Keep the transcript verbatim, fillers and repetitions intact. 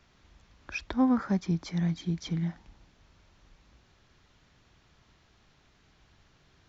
что вы хотите родители